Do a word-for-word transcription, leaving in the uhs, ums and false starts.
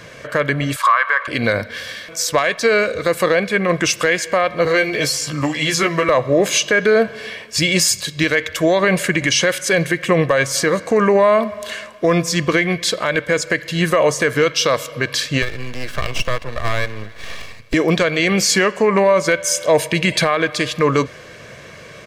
Akademie Freiberg inne. Zweite Referentin und Gesprächspartnerin ist Luise Müller-Hofstede. Sie ist Direktorin für die Geschäftsentwicklung bei Circolor und sie bringt eine Perspektive aus der Wirtschaft mit hier in die Veranstaltung ein. Ihr Unternehmen Circolor setzt auf digitale Technologie